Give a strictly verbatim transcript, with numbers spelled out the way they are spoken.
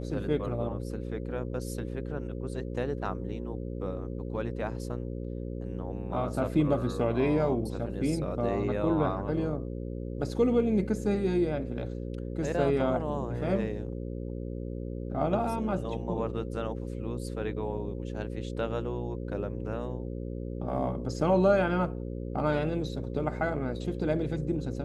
نفس التالت الفكرة برضه اه. نفس الفكرة، بس الفكرة ان الجزء التالت عاملينه ب- بكواليتي احسن. ان هم اه سافين بقى في سافر السعودية اه مسافرين وسافين، السعودية فكل حكى لي وعملوا. اه. بس كله بيقول لي ان القصة هي هي يعني في الاخر، هي القصة هي يعتبر واحد اه، يعني هي فاهم. هي اه لا نفس ما ان هم تشوف. برضه اتزنقوا في فلوس فرجعوا مش عارف يشتغلوا والكلام ده. اه بس انا والله يعني انا انا يعني لسه كنت اقول لك حاجة، انا شفت الايام اللي فاتت دي مسلسلات